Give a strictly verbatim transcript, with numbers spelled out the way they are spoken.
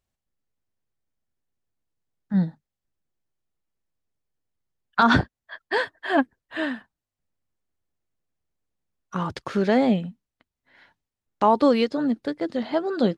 응. 아, 아, 그래? 나도 예전에 뜨개질 해본 적